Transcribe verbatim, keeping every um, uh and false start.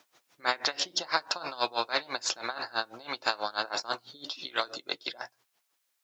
مدرکی که حتی ناباوری مثل من هم نمیتواند از آن هیچ ایرادی بگیرد.